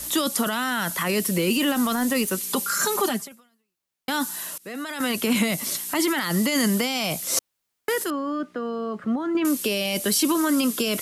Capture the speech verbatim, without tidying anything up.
주어터랑 다이어트 내기를 한번 한 적이 있어서 또 큰 코 다칠 뻔한 적이 있거든요. 웬만하면 이렇게 하시면 안 되는데 그래도 또 부모님께 또 시부모님께